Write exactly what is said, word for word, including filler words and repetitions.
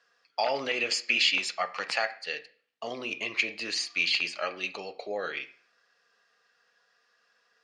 All native species are protected; only introduced species are legal quarry.